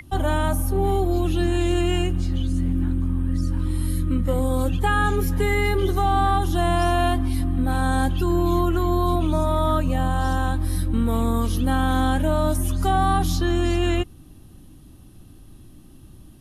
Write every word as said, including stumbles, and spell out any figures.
Służyć, bo tam w tym dworze, matulu moja, można rozkoszyć.